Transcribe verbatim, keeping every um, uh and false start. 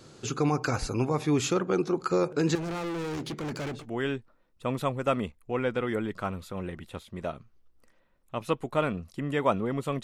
jucăm acasă. Nu va fi ușor pentru că, în general, echipele care... 십오일 정상회담이 원래대로 열릴 가능성을 내비쳤습니다. 앞서 북한은 김계관 외무성